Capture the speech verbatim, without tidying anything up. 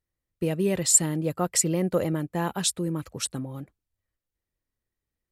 Pia vieressään ja kaksi lentoemäntää astui matkustamoon.